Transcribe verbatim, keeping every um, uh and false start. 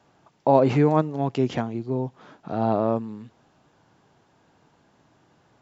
Or if you want more geh kiang, you go um